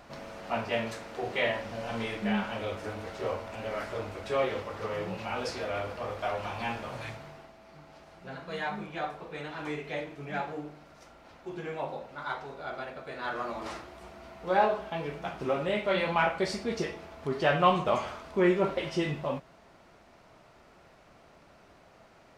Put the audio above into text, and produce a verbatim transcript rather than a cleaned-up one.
pancen bukan Amerika anggal gelem kerja, anggal gelem kerja ya padha wong males ya ora tau mangan to. Lah kaya aku iki aku kepenak Amerika iki dunia aku kudune ngopo? Nek aku ambane kepenak rono. Well, angger tak delone kaya Marcus iku jek bocah nom to. Kowe iku lek jek nom.